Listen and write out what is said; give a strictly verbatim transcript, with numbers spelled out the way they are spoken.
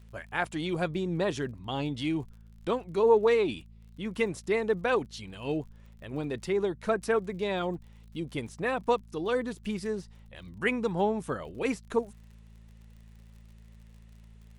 But after you have been measured, mind you, don't go away. You can stand about, you know, and when the tailor cuts out the gown, you can snap up the largest pieces and bring them home for a waistcoat.